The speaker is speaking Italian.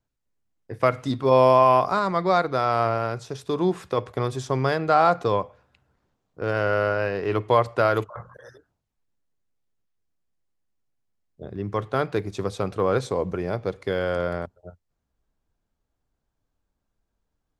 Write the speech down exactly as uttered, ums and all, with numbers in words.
E far tipo, ah, ma guarda, c'è sto rooftop che non ci sono mai andato, eh, e lo porta, lo porta- eh, L'importante è che ci facciano trovare sobri, eh, perché